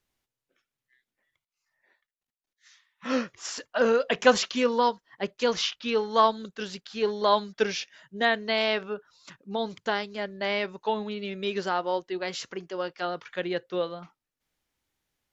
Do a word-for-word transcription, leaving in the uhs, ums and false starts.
Se- ah, aqueles, quiló- aqueles quilómetros e quilómetros na neve, montanha, neve, com inimigos à volta e o gajo sprintou aquela porcaria toda.